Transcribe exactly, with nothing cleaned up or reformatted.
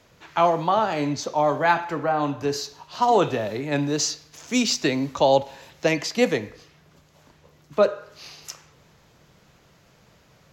our minds are wrapped around this holiday and this feasting called Thanksgiving. But